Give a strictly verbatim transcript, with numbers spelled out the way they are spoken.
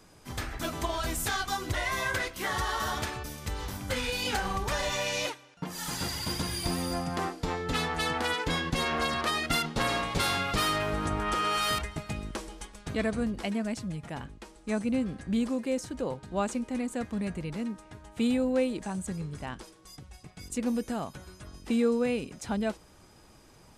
The Voice of America, V O A. 여러분 안녕하십니까? 여기는 미국의 수도 워싱턴에서 보내드리는 V O A 방송입니다. 지금부터 V O A 저녁